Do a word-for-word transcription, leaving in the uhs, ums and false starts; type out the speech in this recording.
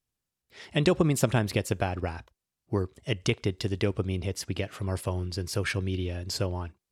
And dopamine sometimes gets a bad rap. We're addicted to the dopamine hits we get from our phones and social media and so on.